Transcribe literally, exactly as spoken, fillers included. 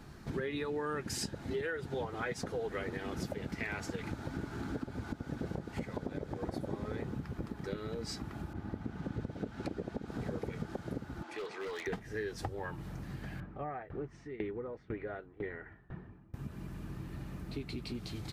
Radio works. The air is blowing ice cold right now. It's fantastic. Sure, that works fine. It does. Perfect. Feels really good because it is warm. All right, let's see what else we got in here. T T T T T.